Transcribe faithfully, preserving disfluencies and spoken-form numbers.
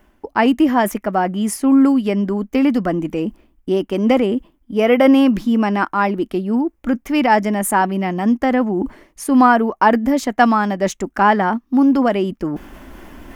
ಐತಿಹಾಸಿಕವಾಗಿ ಸುಳ್ಳು ಎಂದು ತಿಳಿದುಬಂದಿದೆ, ಏಕೆಂದರೆ ಎರಡನೇ ಭೀಮನ ಆಳ್ವಿಕೆಯು ಪೃಥ್ವಿರಾಜನ ಸಾವಿನ ನಂತರವೂ ಸುಮಾರು ಅರ್ಧ ಶತಮಾನದಷ್ಟು ಕಾಲ ಮುಂದುವರೆಯಿತು.